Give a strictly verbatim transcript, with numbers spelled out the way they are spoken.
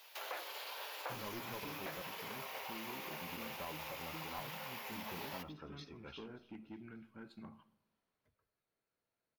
Nós internacional, gegebenenfalls nach